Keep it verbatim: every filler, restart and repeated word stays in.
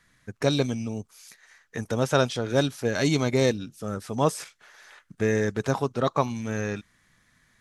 نتكلم انه انت مثلا شغال في اي مجال ف- في مصر، ب- بتاخد رقم